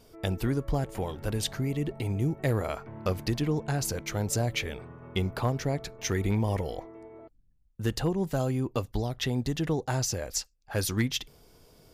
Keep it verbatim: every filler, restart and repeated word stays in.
and through the platform that has created a new era of digital asset transaction in contract trading model. The total value of blockchain digital assets has reached